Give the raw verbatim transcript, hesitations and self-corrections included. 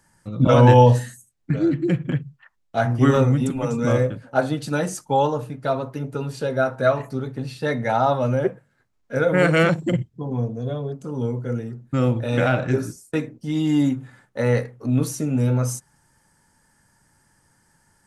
Olha, Nossa, cara. um Aquilo bagulho ali, muito, muito mano, é. top. A gente na escola ficava tentando chegar até a altura que ele chegava, né? Era muito Aham. louco, mano. Era muito louco ali. Não, É, cara, eu sei que é, no cinema